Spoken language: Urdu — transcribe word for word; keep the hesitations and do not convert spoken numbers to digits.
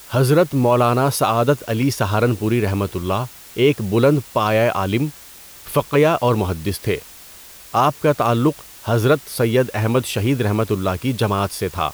حضرت مولانا سعادت علی سہارنپوریؒ ایک بلند پایہ عالم، فقیہ اور محدث تھے۔ آپ کا تعلق حضرت سید احمد شہیدؒ کی جماعت سے تھا۔